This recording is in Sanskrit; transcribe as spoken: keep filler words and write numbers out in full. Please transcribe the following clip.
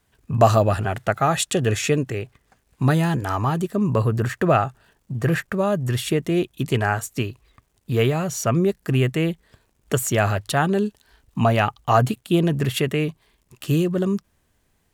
बहवः नर्तकाश्च दृश्यन्ते मया नामादिकं बहु दृष्ट्वा दृष्ट्वा दृश्यते इति नास्ति यया सम्यक् क्रियते तस्याः चानल् मया आधिक्येन दृश्यते केवलं